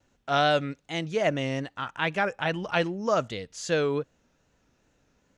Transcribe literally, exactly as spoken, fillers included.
Um, and yeah, man, I, I got I I loved it. So